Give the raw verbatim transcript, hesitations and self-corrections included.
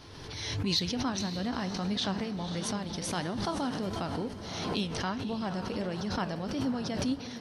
ویژه فرزندان ایتام شهر امام رضا علیه السلام خبر داد و گفت این طرح با هدف ارائه خدمات حمایتی